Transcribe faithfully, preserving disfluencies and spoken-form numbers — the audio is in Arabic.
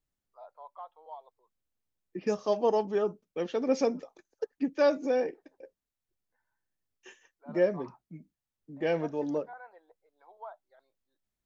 لا توقعت هو على طول. يا خبر ابيض، انا مش قادر اصدق. جبتها ازاي؟ لا لا جامد. صح. هي دي بقى جامد الفكره والله. فعلا، اللي, اللي هو يعني